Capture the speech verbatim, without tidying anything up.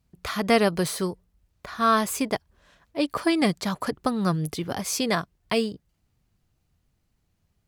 ꯊꯥꯗꯔꯕꯁꯨ ꯊꯥ ꯑꯁꯤꯗ ꯑꯩꯈꯣꯏꯅ ꯆꯥꯎꯈꯠꯄ ꯉꯝꯗ꯭ꯔꯤꯕ ꯑꯁꯤꯅ ꯑꯩ